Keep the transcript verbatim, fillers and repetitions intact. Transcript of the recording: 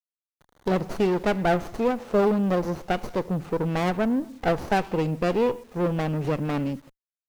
L'arxiducat d'Àustria fou un dels estats que conformaven el Sacre Imperi Romanogermànic.